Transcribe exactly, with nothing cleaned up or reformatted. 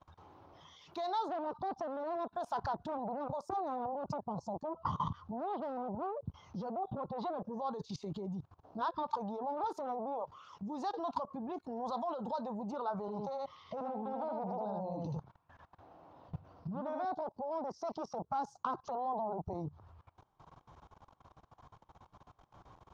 Kenazo na kota melona pesa katumbi na kosala yango te parce que moi je me dis je dois protéger le pouvoir de Tshisekedi. Entre guillemets, mon gars c'est mon goût. Vous êtes notre public, nous avons le droit de vous dire la vérité et nous devons vous dire la vérité. Vous devez être au courant de ce qui se passe actuellement dans le pays.